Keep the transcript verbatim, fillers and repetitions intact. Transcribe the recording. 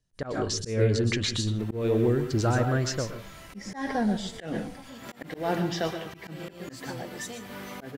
Doubtless they are as interested in the royal words as I myself. He sat on a stone and allowed himself to become hypnotized by the